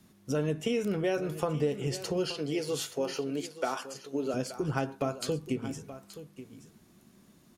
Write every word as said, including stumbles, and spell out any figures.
Seine Thesen werden von der historischen Jesusforschung nicht beachtet oder als unhaltbar zurückgewiesen.